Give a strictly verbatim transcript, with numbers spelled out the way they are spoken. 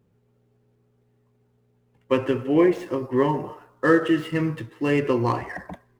But the voice of Groma urges him to play the lyre.